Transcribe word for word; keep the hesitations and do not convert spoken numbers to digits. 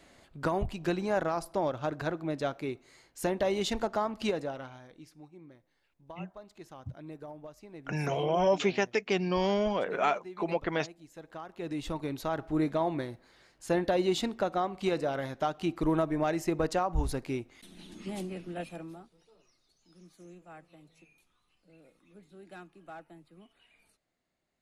गांव की गलियां, रास्तों और हर घर में जाके सैनिटाइजेशन का काम किया जा रहा है। इस मुहिम में बाढ़ पंच के साथ अन्य गांववासियों ने भी No, fíjate que no, ah, देवी ने como que me... बताया कि सरकार के आदेशों के अनुसार पूरे गांव में सैनिटाइजेशन का काम किया जा रहा है ताकि कोरोना बीमारी से बचाव हो सके। मैं निर्मला शर्मा घुनसोई वार्ड पंच घुनसोई गांव की वार्ड पंच हूँ।